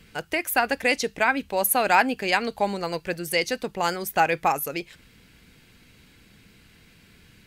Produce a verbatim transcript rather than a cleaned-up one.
A tek sada kreće pravi posao radnika javno-komunalnog preduzeća Toplana u Staroj Pazovi.